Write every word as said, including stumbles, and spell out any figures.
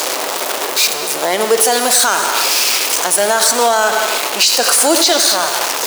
שנבראנו בצלמך, אז אנחנו ההשתקפות שלך,